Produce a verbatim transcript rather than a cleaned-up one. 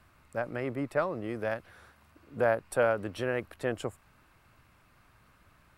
That may be telling you that, that uh, the genetic potential